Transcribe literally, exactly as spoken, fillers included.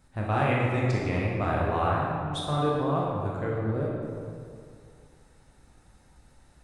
Have I anything to gain by a lie? responded Maud with a curling lip.